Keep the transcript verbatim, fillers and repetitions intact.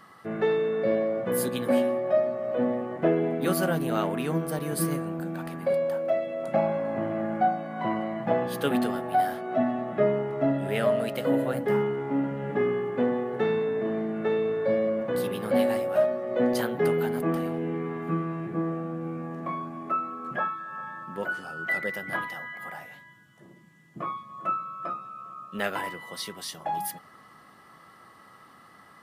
次の日、夜空にはオリオン座流星群が駆け巡った。人々は皆上を向いて微笑んだ。君の願いはちゃんと叶ったよ。僕は浮かべた涙をこらえ、流れる星々を見つめ